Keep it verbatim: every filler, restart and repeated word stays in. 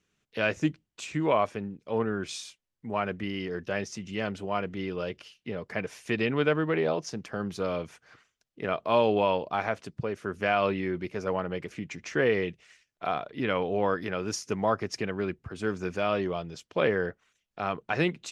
Yeah, I think too often owners want to be, or dynasty G Ms want to be like, you know, kind of fit in with everybody else in terms of, you know, oh, well, I have to play for value because I want to make a future trade, uh, you know, or, you know, this, the market's going to really preserve the value on this player. Um, I think